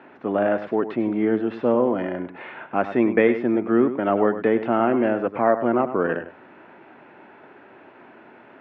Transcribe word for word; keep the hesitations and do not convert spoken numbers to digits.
the last fourteen years or so, and I sing bass in the group, and I work daytime as a power plant operator.